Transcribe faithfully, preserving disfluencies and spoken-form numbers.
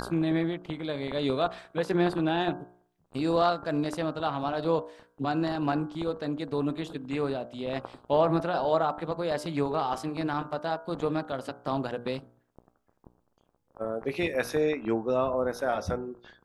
सुनने में भी ठीक लगेगा योगा। वैसे मैंने सुना है योगा करने से मतलब हमारा जो मन है, मन की और तन की दोनों की शुद्धि हो जाती है। और मतलब और आपके पास कोई ऐसे योगा आसन के नाम पता है आपको जो मैं कर सकता हूँ घर पे? देखिए ऐसे योगा और ऐसे आसन